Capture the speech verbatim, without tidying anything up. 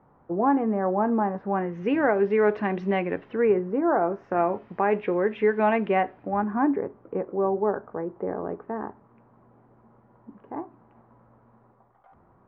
one in there, one minus one is zero. zero times negative three is zero. So, by George, you're going to get one hundred. It will work right there like that. Okay?